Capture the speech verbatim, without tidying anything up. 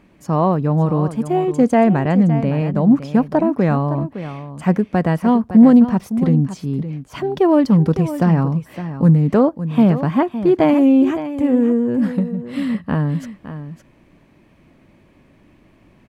그래서 영어로 제잘제잘 말하는데 너무 귀엽더라고요. 자극받아서 굿모닝 팝스 들은 지 삼 개월 정도 됐어요. 오늘도 have a happy day 하트. 아,